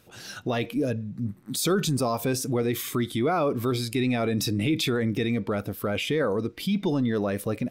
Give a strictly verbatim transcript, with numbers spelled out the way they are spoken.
like a surgeon's office where they freak you out versus getting out into nature and getting a breath of fresh air, or the people in your life, like an